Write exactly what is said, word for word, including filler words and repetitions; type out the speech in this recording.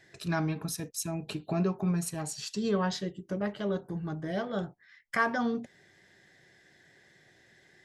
que na minha concepção, que quando eu comecei a assistir, eu achei que toda aquela turma dela, cada um